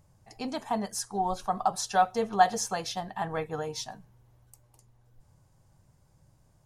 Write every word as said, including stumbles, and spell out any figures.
independent schools from obstructive legislation and regulation.